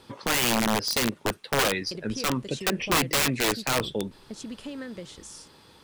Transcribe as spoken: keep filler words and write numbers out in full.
playing in the sink with toys and some potentially dangerous household. And she became ambitious.